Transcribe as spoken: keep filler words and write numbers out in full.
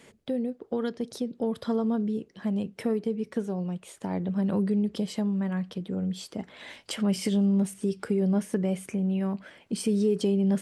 Dönüp oradaki ortalama bir hani köyde bir kız olmak isterdim. Hani o günlük yaşamı merak ediyorum işte. Çamaşırını nasıl yıkıyor, nasıl besleniyor, işte yiyeceğini nasıl